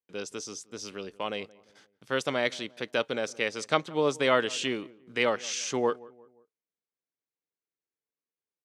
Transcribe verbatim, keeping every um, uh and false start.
this. This is this is really funny. The first time I actually picked up an S K S, as comfortable as they are to shoot, they are short